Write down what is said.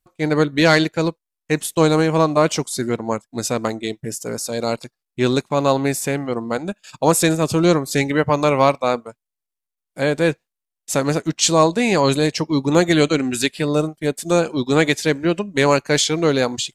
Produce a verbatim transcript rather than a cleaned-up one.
yerine böyle bir aylık alıp hepsini oynamayı falan daha çok seviyorum artık. Mesela ben Game Pass'te vesaire artık yıllık falan almayı sevmiyorum ben de. Ama senin hatırlıyorum. Senin gibi yapanlar vardı abi. Evet, evet. Sen mesela üç yıl aldın ya, o yüzden çok uyguna geliyordu. Önümüzdeki yılların fiyatını da uyguna getirebiliyordun. Benim arkadaşlarım da öyle yapmış.